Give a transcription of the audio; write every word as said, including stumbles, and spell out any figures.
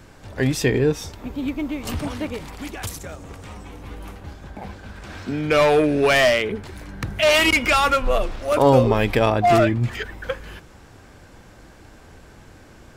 Are you serious? You can, you can do it. You can stick it. We got to go. No way. And he got him up. What oh my god, fuck? Dude.